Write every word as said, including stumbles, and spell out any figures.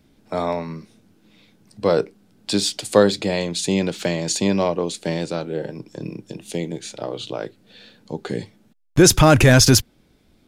Um, but just the first game, seeing the fans, seeing all those fans out there in, in, in Phoenix, I was like, okay. This podcast is